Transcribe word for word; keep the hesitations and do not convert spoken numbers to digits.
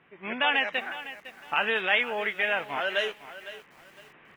அது லைவ் ஓடிட்டே தான் இருக்கும். அது லைவ்